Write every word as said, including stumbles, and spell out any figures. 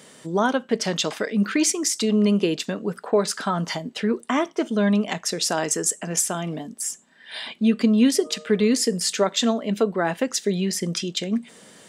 A lot of potential for increasing student engagement with course content through active learning exercises and assignments. You can use it to produce instructional infographics for use in teaching,